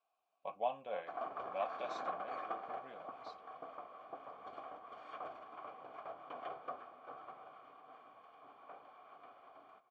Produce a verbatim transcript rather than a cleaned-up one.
But one day, that destiny will be realized.